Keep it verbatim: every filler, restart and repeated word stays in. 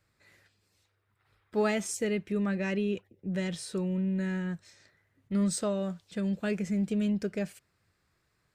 Può essere più magari verso un, eh, non so, c'è un qualche sentimento che